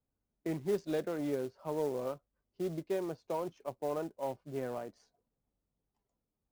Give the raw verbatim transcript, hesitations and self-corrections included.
In his later years, however, he became a staunch opponent of gay rights.